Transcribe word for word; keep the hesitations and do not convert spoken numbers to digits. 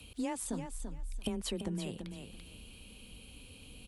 Yes'm, answered the maid.